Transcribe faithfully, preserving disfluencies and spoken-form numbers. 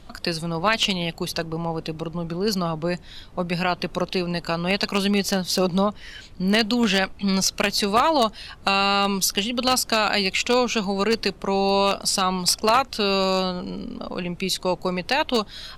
факти, звинувачення, якусь, так би мовити, брудну білизну, аби обіграти противника. Ну, я так розумію, це все одно не дуже спрацювало. Скажіть, будь ласка, якщо вже говорити про сам склад Олімпійського комітету,